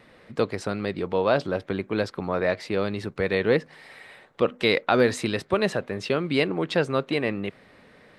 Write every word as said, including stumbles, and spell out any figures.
que son medio bobas, las películas como de acción y superhéroes, porque, a ver, si les pones atención bien, muchas no tienen ni